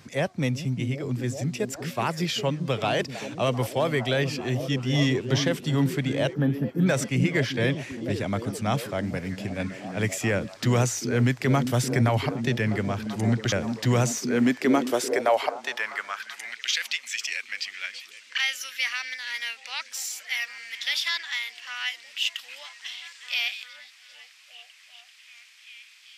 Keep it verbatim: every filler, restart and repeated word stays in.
Erdmännchengehege und wir sind jetzt quasi schon bereit. Aber bevor wir gleich hier die Beschäftigung für die Erdmännchen in das Gehege stellen, will ich einmal kurz nachfragen bei den Kindern. Alexia, du hast äh, mitgemacht. Was genau habt ihr denn gemacht? Womit du hast äh, mitgemacht. Was genau habt ihr denn gemacht? Womit beschäftigen sich die Erdmännchen gleich? Also wir haben in einer Box ähm, mit Löchern ein paar Stroh... Äh,